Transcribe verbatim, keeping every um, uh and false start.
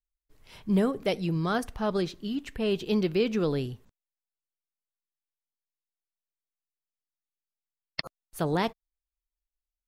Note that you must publish each page individually. Select